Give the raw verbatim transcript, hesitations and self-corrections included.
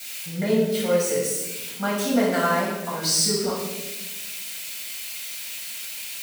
Make choices. My team and I are super